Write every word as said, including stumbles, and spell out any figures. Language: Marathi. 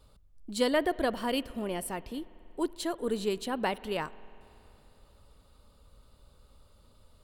जलद प्रभारित होण्यासाठी उच्च ऊर्जेच्या बॅटऱ्या.